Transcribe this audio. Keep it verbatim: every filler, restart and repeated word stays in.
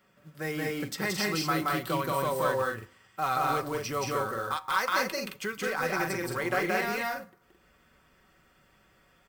they, they potentially, potentially might keep going, going forward, forward uh, with, with Joker. Joker. I, I think, I think, truthfully, I think, I think it's a great idea. idea.